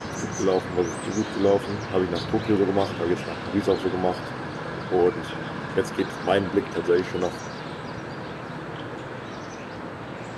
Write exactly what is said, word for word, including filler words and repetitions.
ist gut gelaufen, was ist nicht gut gelaufen. Habe ich nach Tokio so gemacht, habe ich jetzt nach Paris auch so gemacht. Und jetzt geht mein Blick tatsächlich schon nach